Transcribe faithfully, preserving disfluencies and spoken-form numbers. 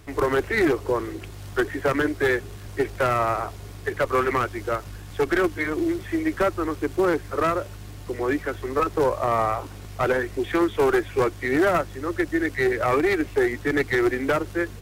comprometidos con precisamente esta, esta problemática. Yo creo que un sindicato no se puede cerrar, como dije hace un rato, a, a la discusión sobre su actividad, sino que tiene que abrirse y tiene que brindarse